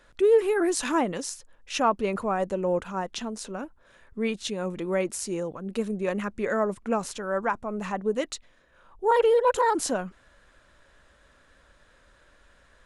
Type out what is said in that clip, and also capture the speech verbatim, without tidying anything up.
"Do you hear His Highness?" sharply inquired the Lord High Chancellor, reaching over the Great Seal and giving the unhappy Earl of Gloucester a rap on the head with it. "Why do you not answer?"